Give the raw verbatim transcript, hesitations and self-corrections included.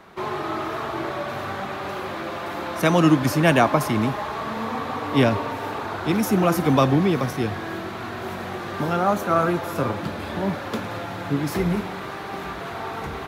Saya mau duduk di sini, ada apa sih ini? Iya, ini simulasi gempa bumi ya pasti ya. Mengenal skala Richter. Oh, duduk di sini.